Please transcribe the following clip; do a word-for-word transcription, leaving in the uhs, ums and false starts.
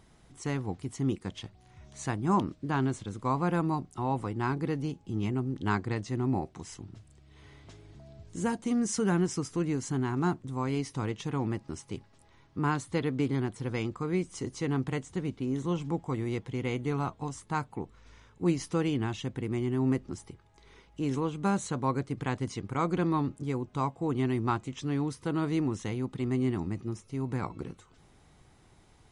Vukice Mikače. Sa njom danas razgovaramo o ovoj nagradi i njenom nagrađenom opusu. Zatim su danas u studiju sa nama dvoje istoričara umetnosti. Master Biljana Crvenković će nam predstaviti izložbu koju je priredila o staklu u istoriji naše primenjene umetnosti. Izložba sa bogatim pratećim programom je u toku u njenoj matičnoj ustanovi Muzeju primenjene umetnosti u Beogradu.